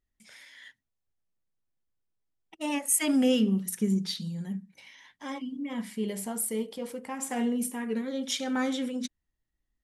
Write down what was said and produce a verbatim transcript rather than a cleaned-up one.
É ser meio esquisitinho, né? Aí, minha filha, só sei que eu fui caçar ele no Instagram, a gente tinha mais de vinte.